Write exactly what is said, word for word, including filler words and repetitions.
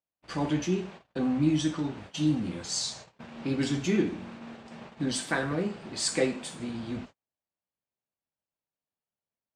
prodigy and musical genius. He was a Jew whose family escaped the